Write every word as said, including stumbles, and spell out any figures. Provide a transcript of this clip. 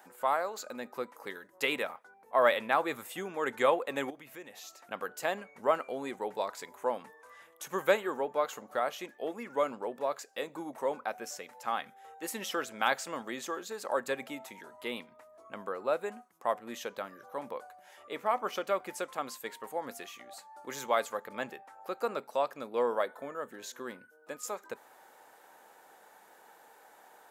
Files, and then click clear data. Alright, and now we have a few more to go, and then we'll be finished. Number ten, run only Roblox in Chrome. To prevent your Roblox from crashing, only run Roblox and Google Chrome at the same time. This ensures maximum resources are dedicated to your game. Number eleven, properly shut down your Chromebook. A proper shutdown can sometimes fix performance issues, which is why it's recommended. Click on the clock in the lower right corner of your screen, then select the